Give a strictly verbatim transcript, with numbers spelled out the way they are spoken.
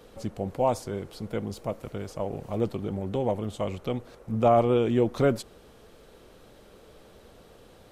pompoase, suntem în spatele sau alături de Moldova, vrem să o ajutăm, dar eu cred